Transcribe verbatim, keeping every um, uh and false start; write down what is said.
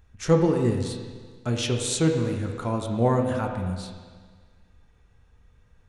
Trouble is, I shall certainly have caused more unhappiness.